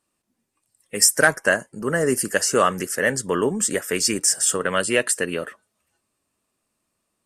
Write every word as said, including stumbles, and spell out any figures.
Es tracta d'una edificació amb diferents volums i afegits sobre masia exterior.